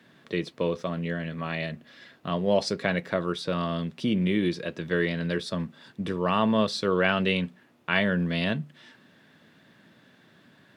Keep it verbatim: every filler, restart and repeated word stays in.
updates both on your end and my end. Um, we'll also kind of cover some key news at the very end, and there's some drama surrounding Iron Man.